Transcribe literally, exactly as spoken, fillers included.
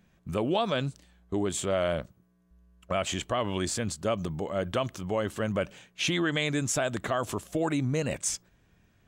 The woman who was, uh, well, she's probably since dubbed the bo- uh, dumped the boyfriend, but she remained inside the car for forty minutes.